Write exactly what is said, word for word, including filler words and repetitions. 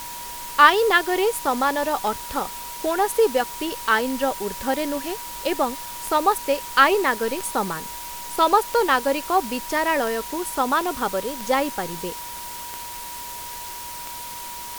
ଆଇନ ଆଗରେ ସମାନର ଅର୍ଥ କୌଣସି ବ୍ୟକ୍ତି ଆଇନର ଊର୍ଦ୍ଧ୍ୱରେ ନୁହେଁ ଏବଂ ସମସ୍ତେ ଆଇନ ଆଗରେ ସମାନ । ସମସ୍ତ ନାଗରିକ ବିଚାରାଳୟକୁ ସମାନ ଭାବରେ ଯାଇପାରିବେ ।